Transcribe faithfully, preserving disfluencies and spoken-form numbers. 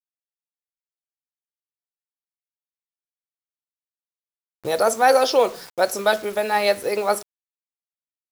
Ja, das weiß er schon. Weil zum Beispiel, wenn er jetzt irgendwas